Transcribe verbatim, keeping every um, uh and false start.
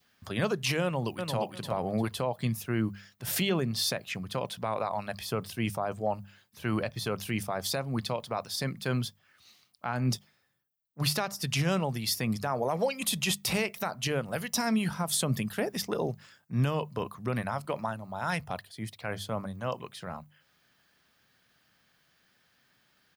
You know the journal that we journal talked that we about when we were talking through the feelings section? We talked about that on episode three fifty-one through episode three fifty-seven. We talked about the symptoms and we started to journal these things down. Well, I want you to just take that journal. Every time you have something, create this little notebook running. I've got mine on my iPad because I used to carry so many notebooks around.